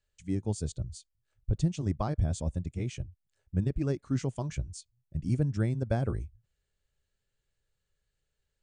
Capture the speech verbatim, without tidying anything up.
vehicle systems, potentially bypass authentication, manipulate crucial functions, and even drain the battery.